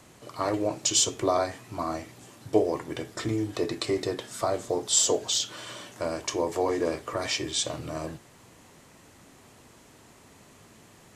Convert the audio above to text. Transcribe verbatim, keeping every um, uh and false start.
I want to supply my board with a clean, dedicated five volt source uh, to avoid uh, crashes and uh,